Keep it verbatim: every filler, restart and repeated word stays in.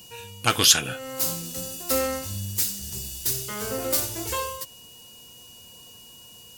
Paco Sala.